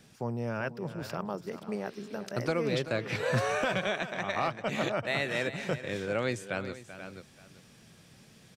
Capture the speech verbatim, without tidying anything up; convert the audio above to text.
fóne, a ja tu som sama s deťmi a ty si tam tak... A to robí aj tak. Aha. Ne, ne, ne, robím srandu.